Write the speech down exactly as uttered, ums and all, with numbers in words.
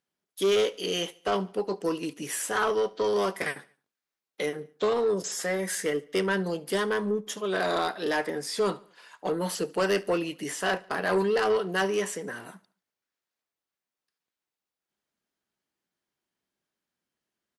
que eh, está un poco politizado todo acá. Entonces, si el tema no llama mucho la, la atención o no se puede politizar para un lado, nadie hace nada.